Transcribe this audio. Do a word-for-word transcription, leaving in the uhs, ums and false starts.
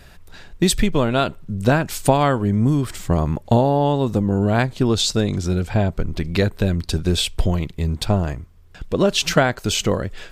These people are not that far removed from all of the miraculous things that have happened to get them to this point in time. But let's track the story.